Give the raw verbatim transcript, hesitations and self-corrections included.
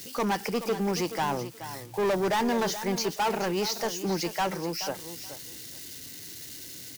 com a crític musical, col·laborant en les principals revistes musicals russes.